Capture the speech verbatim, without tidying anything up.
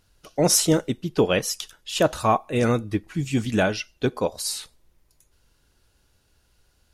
Ancien et pittoresque, Chiatra est un des plus vieux villages de Corse.